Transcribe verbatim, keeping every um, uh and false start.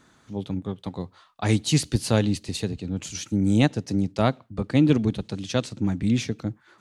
Был там как такой ай ти-специалист, и все такие, ну это ж нет, это не так. Бэкэндер будет от- отличаться от мобильщика.